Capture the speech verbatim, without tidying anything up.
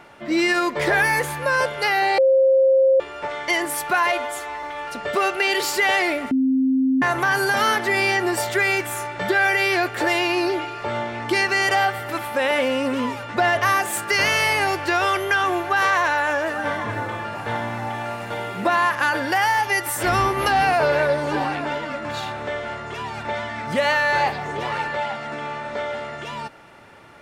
You curse my name in spite to put me to shame. Got my laundry in the streets, dirty or clean, give it up for fame. But I still don't know why, why I love it so much. Yeah.